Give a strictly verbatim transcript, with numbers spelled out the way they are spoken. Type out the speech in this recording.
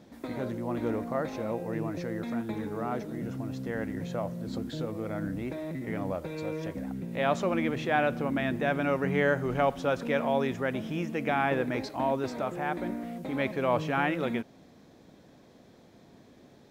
Because if you want to go to a car show, or you want to show your friends in your garage, or you just want to stare at it yourself, this looks so good underneath, you're going to love it. So let's check it out. Hey, I also want to give a shout out to my man Devin over here, who helps us get all these ready. He's the guy that makes all this stuff happen. He makes it all shiny. Look at